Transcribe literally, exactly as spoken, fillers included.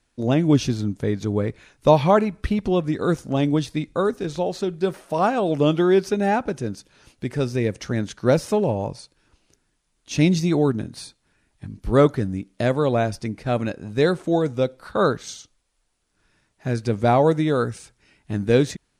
languishes and fades away. The hardy people of the earth languish. The earth is also defiled under its inhabitants, because they have transgressed the laws, changed the ordinance, and broken the everlasting covenant. Therefore the curse has devoured the earth, and those